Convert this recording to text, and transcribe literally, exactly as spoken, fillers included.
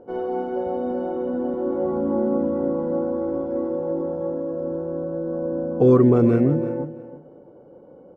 Ormanın